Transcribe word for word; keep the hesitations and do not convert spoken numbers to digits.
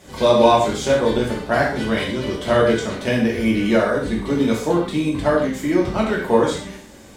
The club offers several different practice ranges with targets from ten to eighty yards, including a fourteen target field hunter course